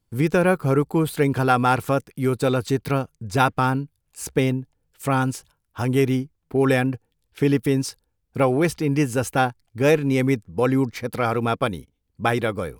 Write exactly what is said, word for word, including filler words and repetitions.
वितरकहरूको शृङ्खलामार्फत यो चलचित्र Japan, Spain, France, Hungary, Poland, Philippines र वेस्ट इन्डिज जस्ता गैर नियमित बलिउड क्षेत्रहरूमा पनि बाहिर गयो।